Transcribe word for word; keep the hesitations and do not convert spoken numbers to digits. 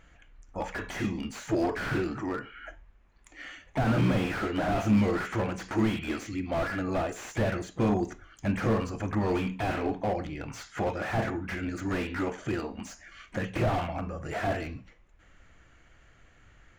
of cartoons for children. Animation has emerged from its previously marginalized status both in terms of a growing adult audience for the heterogeneous range of films that come under the heading